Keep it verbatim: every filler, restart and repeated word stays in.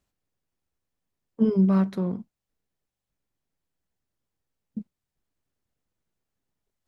응, 맞아.